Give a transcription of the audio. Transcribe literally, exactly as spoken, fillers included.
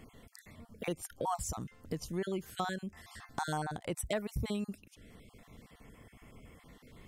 It's awesome. It's really fun. Uh, it's everything